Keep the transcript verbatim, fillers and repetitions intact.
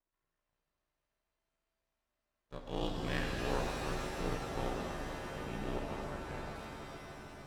The old man